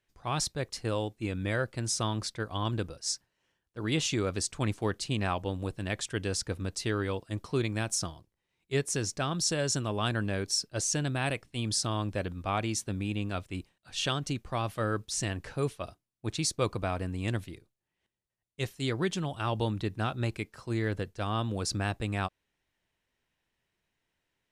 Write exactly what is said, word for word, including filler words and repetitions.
Prospect Hill, the American Songster Omnibus, the reissue of his twenty fourteen album with an extra disc of material, including that song. It's, as Dom says in the liner notes, a cinematic theme song that embodies the meaning of the Ashanti proverb Sankofa, which he spoke about in the interview. If the original album did not make it clear that Dom was mapping out